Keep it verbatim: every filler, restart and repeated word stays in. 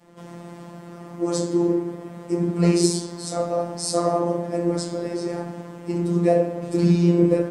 was to in place Sabah, Sarawak and West Malaysia into that dream that